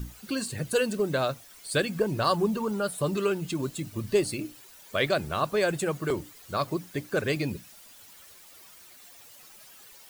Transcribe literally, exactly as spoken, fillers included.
Cyclist హెచ్చరించకుండా సరిగ్గా నా ముందు ఉన్న సందులో నుంచి వచ్చి గుద్దేసి పైగా నాపై అరిచినప్పుడు నాకు తిక్క రేగింది.